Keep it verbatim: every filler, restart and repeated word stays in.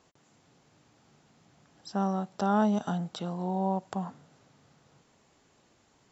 золотая антилопа